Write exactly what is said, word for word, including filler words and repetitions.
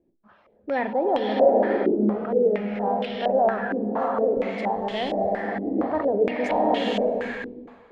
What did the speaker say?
Guarda, io ho letto un paio di anni fa, parlava di un genere, parlava di questa